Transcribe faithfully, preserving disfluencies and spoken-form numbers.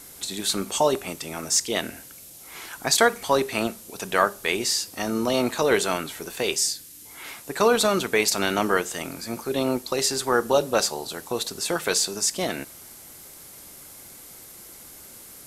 to do some poly painting on the skin. I start poly paint with a dark base and lay in color zones for the face. The color zones are based on a number of things, including places where blood vessels are close to the surface of the skin.